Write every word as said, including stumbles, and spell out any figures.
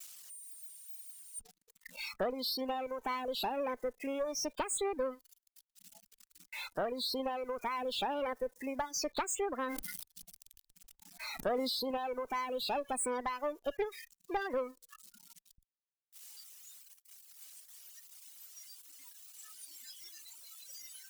Polichinelle monte à l'échelle, un peu plus haut, se casse le dos. Polichinelle monte à l'échelle, un peu plus bas, se casse le bras. Polichinelle monte à l'échelle, casse un barreau et plouf dans l'eau.